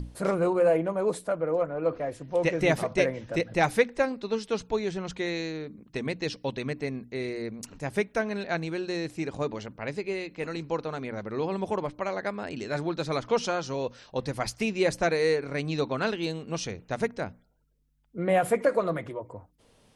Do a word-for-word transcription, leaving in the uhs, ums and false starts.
cerros de Úbeda y no me gusta, pero bueno, es lo que hay. Supongo te, que te, es af- te, te, ¿Te afectan todos estos pollos en los que te metes o te meten? Eh, ¿Te afectan en, a nivel de decir, joder, pues parece que, que no le importa una mierda, pero luego a lo mejor vas para la cama y le das vueltas a las cosas o, o te fastidia estar eh, reñido con alguien? No sé, ¿te afecta? Me afecta cuando me equivoco.